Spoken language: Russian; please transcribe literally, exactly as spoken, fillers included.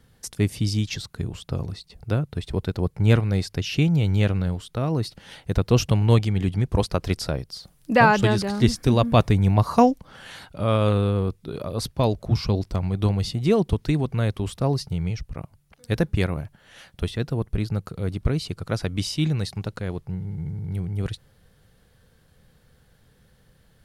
и физическая усталость, да, то есть вот это вот нервное истощение, нервная усталость, это то, что многими людьми просто отрицается. Да, да, что, да. Если ты лопатой не махал, э, спал, кушал там и дома сидел, то ты вот на эту усталость не имеешь права. Это первое. То есть это вот признак депрессии, как раз обессиленность, ну такая вот неврастеничная.